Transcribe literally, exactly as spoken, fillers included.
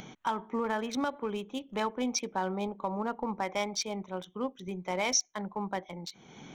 El pluralisme polític veu principalment com una competència entre els grups d'interès en competència.